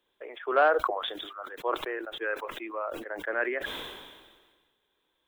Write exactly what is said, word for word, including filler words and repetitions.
insular, como Centro Insular de Deporte, la Ciudad Deportiva Gran Canaria.